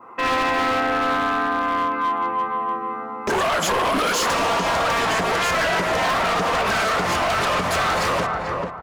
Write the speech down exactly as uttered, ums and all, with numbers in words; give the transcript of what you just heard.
From the start,